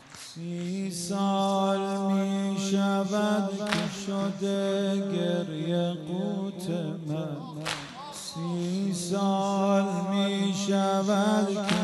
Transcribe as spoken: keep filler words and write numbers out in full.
سی سال می شود که شده گریه قوت من، سی سال می شود